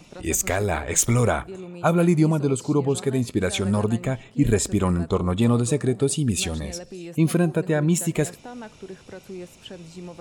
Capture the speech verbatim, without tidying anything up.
Escala, explora, habla el idioma del oscuro bosque de inspiración nórdica y respira un entorno lleno de secretos y misiones. Enfréntate a místicas